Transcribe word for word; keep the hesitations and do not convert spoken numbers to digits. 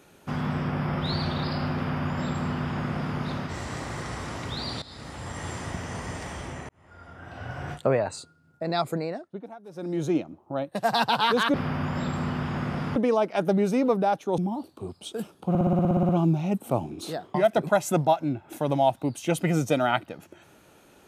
Oh yes. And now for Nina? We could have this in a museum, right? This could, could be like at the Museum of Natural Moth Poops. Put it on the headphones. Yeah. You have to press the button for the moth poops just because it's interactive.